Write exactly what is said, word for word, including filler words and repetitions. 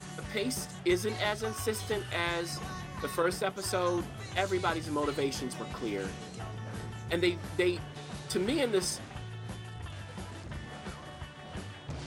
The pace isn't as insistent as the first episode. Everybody's motivations were clear. And they, they, to me in this,